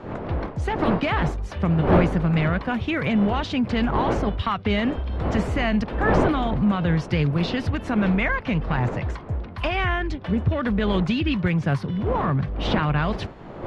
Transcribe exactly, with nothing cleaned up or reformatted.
Several guests from the Voice of America here in Washington also pop in to send personal Mother's Day wishes with some American classics. And reporter Bill O'Deedy brings us warm shout-outs